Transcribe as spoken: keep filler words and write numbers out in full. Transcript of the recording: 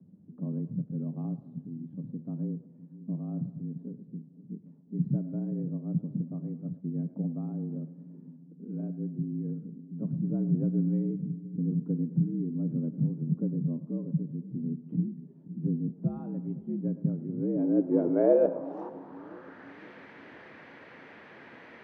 quand il s'appelle Horace, ils sont séparés. Horace, les Sabins et les Horaces sont séparés parce qu'il y a un combat. L'un me dit euh, Dorcival vous a nommé, je ne vous connais plus, et moi je réponds je vous connais encore, et c'est ce qui me tue. Je n'ai pas l'habitude d'interviewer Alain Duhamel.